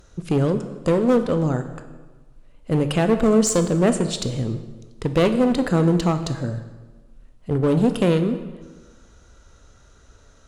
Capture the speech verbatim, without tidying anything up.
field there lived a lark, and the caterpillar sent a message to him to beg him to come and talk to her. And when he came,